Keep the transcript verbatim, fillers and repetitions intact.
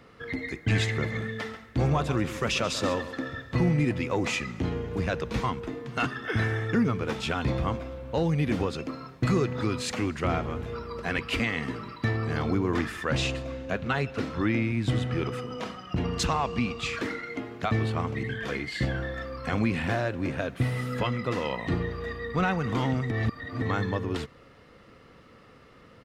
The East River. When we wanted to refresh ourselves, who needed the ocean? We had the pump. You remember the Johnny pump? All we needed was a good, good screwdriver and a can, and we were refreshed. At night, the breeze was beautiful. Tar Beach, that was our meeting place. And we had, we had fun galore. When I went home, my mother was